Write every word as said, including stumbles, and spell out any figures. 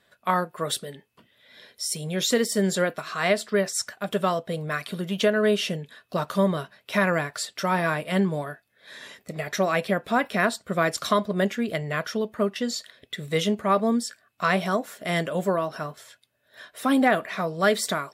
R. Grossman. Senior citizens are at the highest risk of developing macular degeneration, glaucoma, cataracts, dry eye, and more. The Natural Eye Care podcast provides complementary and natural approaches to vision problems, eye health, and overall health. Find out how lifestyle,